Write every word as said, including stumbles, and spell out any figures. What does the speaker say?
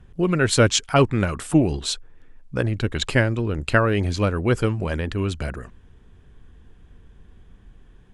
Women are such out-and-out fools. Then he took his candle and, carrying his letter with him, went into his bedroom.